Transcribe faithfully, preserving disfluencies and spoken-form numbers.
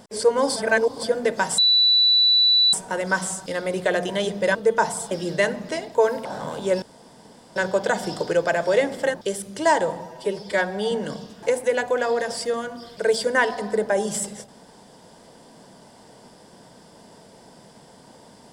somos una gran región de paz. Además, en América Latina y esperamos de paz evidente con ¿no? y el narcotráfico, pero para poder enfrentar es claro que el camino es de la colaboración regional entre países.